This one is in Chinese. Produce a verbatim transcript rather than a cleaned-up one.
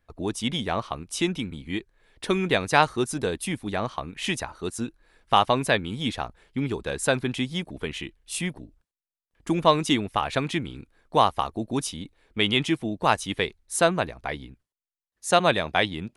国吉利洋行签订密约，称两家合资的巨富洋行是假合资，法方在名义上拥有的三分之一股份是虚股。中方借用法商之名挂法国国旗，每年支付挂旗费三万两白银。三万两白银